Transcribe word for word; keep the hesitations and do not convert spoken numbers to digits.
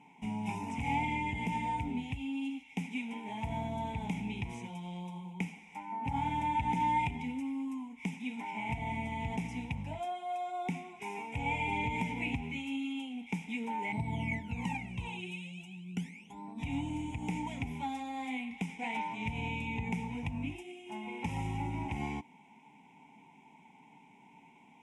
Tell me you love me so. Why do you have to go? Everything you'll ever need, you will find right here with me.